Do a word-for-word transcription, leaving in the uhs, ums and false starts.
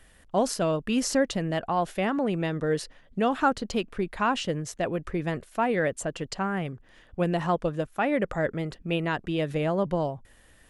Also, be certain that all family members know how to take precautions that would prevent fire at such a time, when the help of the fire department may not be available.